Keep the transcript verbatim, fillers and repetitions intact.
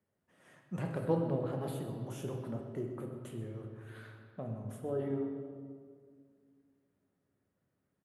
なんかどんどん話が面白くなっていくっていう、あの、そういう